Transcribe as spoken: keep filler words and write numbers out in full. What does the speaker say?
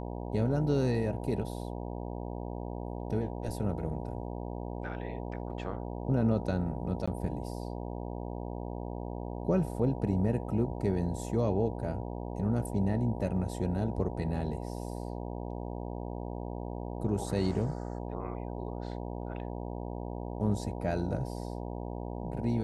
Y hablando de arqueros, te voy a hacer una pregunta. Dale, te escucho. Una no tan, no tan feliz. ¿Cuál fue el primer club que venció a Boca en una final internacional por penales? ¿Cruzeiro, Uf, tengo mis dudas. Dale. Once Caldas, River